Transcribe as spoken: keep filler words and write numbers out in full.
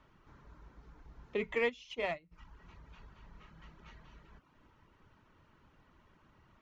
Прекращай.